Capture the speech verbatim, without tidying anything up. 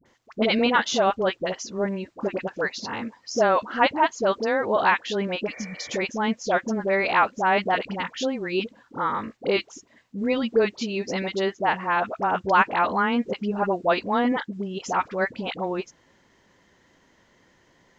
and it may not show up like this when you click it the first time. So high pass filter will actually make it so this trace line starts on the very outside that it can actually read. Um, it's really good to use images that have uh, black outlines. If you have a white one, the software can't always